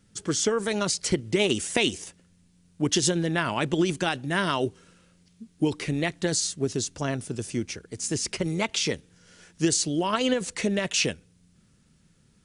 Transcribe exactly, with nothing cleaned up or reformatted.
is preserving us today, faith, which is in the now. I believe God now will connect us with his plan for the future. It's this connection, this line of connection